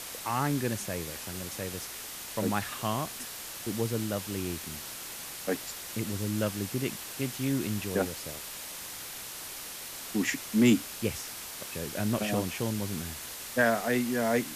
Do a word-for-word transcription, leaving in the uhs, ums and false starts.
I'm going to say this. I'm going to say this from right. my heart. It was a lovely evening. Right. It was a lovely. Did it? Did you enjoy yeah. yourself? Who should, me? Yes. I'm not uh, Sean. Sean wasn't there. Yeah, I, yeah, I,